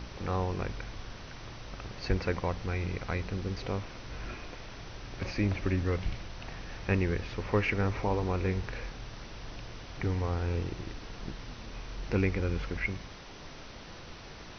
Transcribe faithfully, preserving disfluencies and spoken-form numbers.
now, like since I got my items and stuff, it seems pretty good. Anyway, so first you're gonna follow my link to my the link in the description.